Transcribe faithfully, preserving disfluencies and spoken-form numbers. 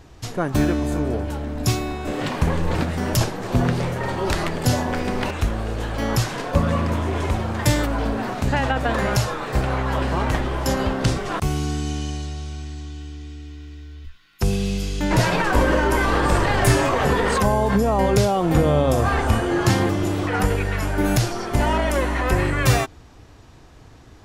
干，绝对不是我。看得到灯吗？超漂亮的。